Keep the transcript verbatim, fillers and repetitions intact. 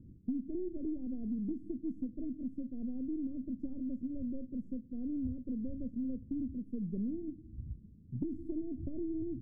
इतनी बड़ी आबादी, विश्व की सत्रह प्रतिशत आबादी, मात्र चार दशमलव दो प्रतिशत पानी, मात्र दो दशमलव तीन प्रतिशत जमीन, विश्व में पर यूनिट